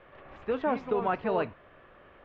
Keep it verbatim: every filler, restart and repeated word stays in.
Still trying to steal my kill like